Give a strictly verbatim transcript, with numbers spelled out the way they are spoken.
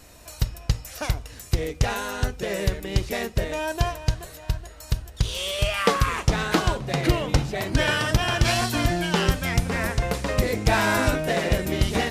Ja, que cante mi gente. Na, na, yeah. Que cante come, come. mi gente. Na, na, na, na, na. Que cante mi gente.